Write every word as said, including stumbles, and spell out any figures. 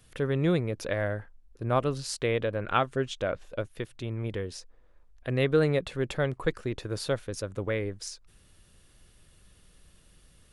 After renewing its air, the Nautilus stayed at an average depth of fifteen meters, enabling it to return quickly to the surface of the waves.